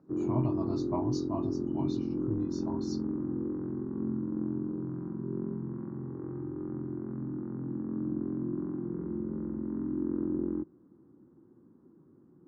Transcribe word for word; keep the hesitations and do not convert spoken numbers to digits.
Förderer des Baus war das preußische Königshaus.